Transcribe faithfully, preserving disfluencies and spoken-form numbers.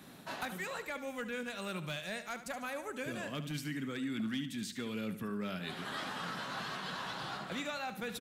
I feel like I'm overdoing it a little bit. Am I overdoing no, it? I'm just thinking about you and Regis going out for a ride. Have you got that picture?